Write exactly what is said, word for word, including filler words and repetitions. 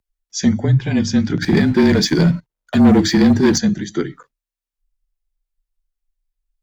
Se encuentra en el centro-occidente de la ciudad, al noroccidente del centro histórico.